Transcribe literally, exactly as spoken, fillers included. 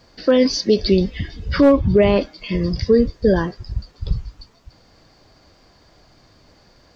Difference between purebred and free blood.